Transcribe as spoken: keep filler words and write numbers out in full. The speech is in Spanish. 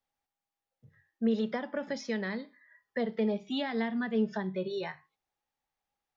Militar profesional, pertenecía al arma de infantería.